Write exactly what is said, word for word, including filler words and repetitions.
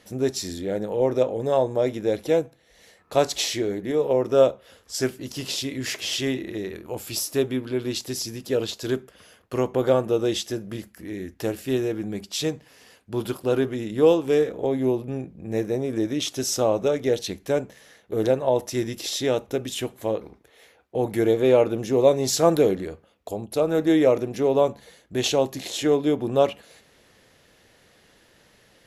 da çiziyor. Yani orada onu almaya giderken kaç kişi ölüyor? Orada sırf iki kişi, üç kişi e, ofiste birbirleriyle işte sidik yarıştırıp propagandada işte bir e, terfi edebilmek için buldukları bir yol ve o yolun nedeniyle de işte sahada gerçekten ölen altı yedi kişi, hatta birçok o göreve yardımcı olan insan da ölüyor. Komutan ölüyor, yardımcı olan beş altı kişi oluyor. Bunlar